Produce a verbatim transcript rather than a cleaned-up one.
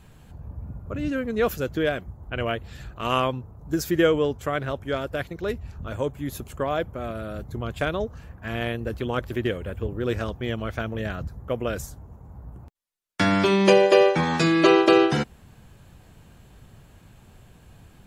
What are you doing in the office at two A M? Anyway, um, this video will try and help you out technically. I hope you subscribe uh, to my channel and that you like the video. That will really help me and my family out. God bless.